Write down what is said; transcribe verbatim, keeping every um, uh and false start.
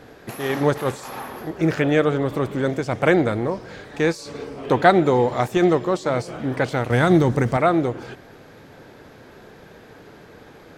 Que nuestros ingenieros y nuestros estudiantes aprendan, ¿no? Que es tocando, haciendo cosas, cacharreando, preparando.